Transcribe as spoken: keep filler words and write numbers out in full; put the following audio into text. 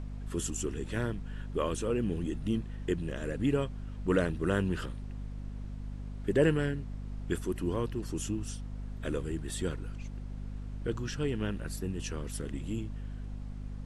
فصوص الحکم و آثار محی الدین ابن عربی را بلند بلند می‌خواند. پدر من به فتوحات و فصوص علاقه بسیار داشت و گوشهای من از سن چهار سالگی